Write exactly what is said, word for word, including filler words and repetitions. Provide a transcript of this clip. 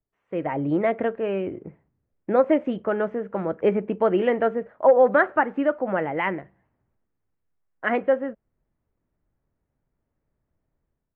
Sedalina, creo que... No sé si conoces como ese tipo de hilo, entonces, o, o más parecido como a la lana. Ah, entonces,